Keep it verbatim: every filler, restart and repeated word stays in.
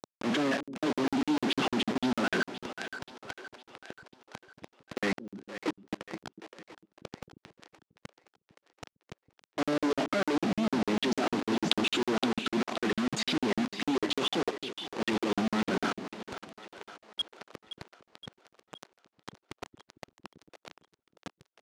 在外国人毕业之后就不知道来了。对，呃，我二零一六年就在澳洲读书，然后读到二零一七年毕业之后，我就过来墨尔本了。